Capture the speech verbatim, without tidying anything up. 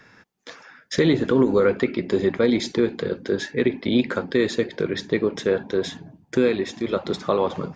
Sellised olukorrad tekitasid välistöötajates, eriti I K T-sektoris tegutsejates, tõelist üllatust halvas mõttes.